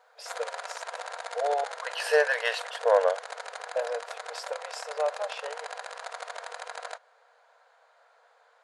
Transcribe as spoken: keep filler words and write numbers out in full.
mister Beast'te. Oo, iki senedir geçmiş mi ona? Evet, mister Beast'te zaten şey gibi.